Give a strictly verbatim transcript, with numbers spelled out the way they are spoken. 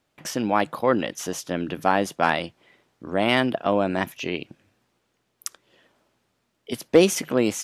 X and Y coordinate system devised by Rand O M F G. It's basically a